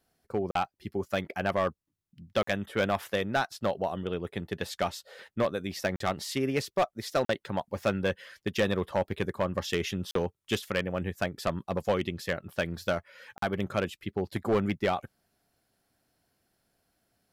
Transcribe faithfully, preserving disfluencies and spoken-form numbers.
that people think I never dug into enough, then that's not what I'm really looking to discuss. Not that these things aren't serious, but they still might come up within the, the general topic of the conversation. So just for anyone who thinks I'm, I'm avoiding certain things there, I would encourage people to go and read the article